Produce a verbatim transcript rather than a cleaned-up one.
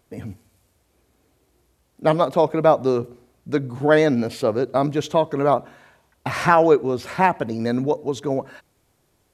Man. Now, I'm not talking about the, the grandness of it. I'm just talking about how it was happening and what was going on.